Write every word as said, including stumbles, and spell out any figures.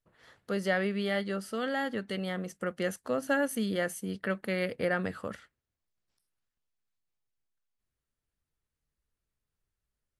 Pues ya vivía yo sola, yo tenía mis propias cosas y así creo que era mejor.